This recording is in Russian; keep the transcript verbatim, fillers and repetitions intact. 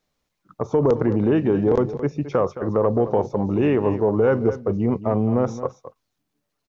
Особая привилегия делать это сейчас, когда работу Ассамблеи возглавляет господин ан-Нессер.